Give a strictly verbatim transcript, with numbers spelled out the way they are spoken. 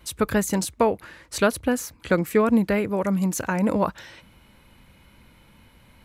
på Christiansborg Slotsplads klokken fjorten i dag, hvor der med hendes egne ord